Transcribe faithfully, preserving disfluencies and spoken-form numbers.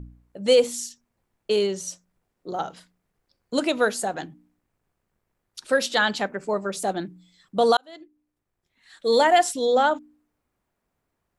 This is love. Look at verse seven. First John chapter four, verse seven. Beloved, let us love